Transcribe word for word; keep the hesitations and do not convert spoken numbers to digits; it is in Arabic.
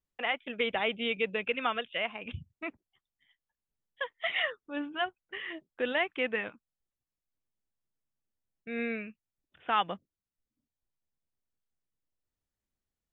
انا قاعد في البيت عادي جدا كاني ما عملتش اي حاجه. بالظبط. كلها كده. امم. صعبه.